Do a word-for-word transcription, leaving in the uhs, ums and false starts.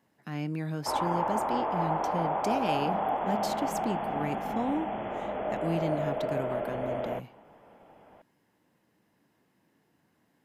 I am your host, Julia Busby, and today, let's just be grateful that we didn't have to go to work on Monday.